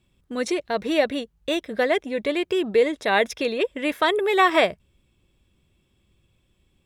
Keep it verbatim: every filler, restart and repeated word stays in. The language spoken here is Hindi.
मुझे अभी अभी एक गलत यूटिलिटी बिल चार्ज के लिए रिफ़ंड मिला है।